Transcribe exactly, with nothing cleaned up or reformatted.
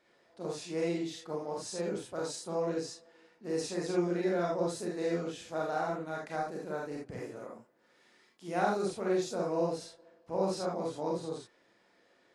Tosieis como seus pastores, les fez ouvir a voz de Deus falar na cátedra de Pedro. Guiados por esta voz, possamos vossos